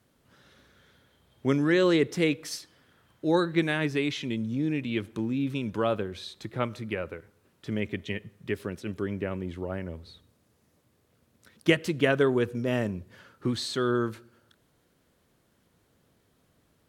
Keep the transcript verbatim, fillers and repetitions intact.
When really it takes organization and unity of believing brothers to come together to make a difference and bring down these rhinos. Get together with men who serve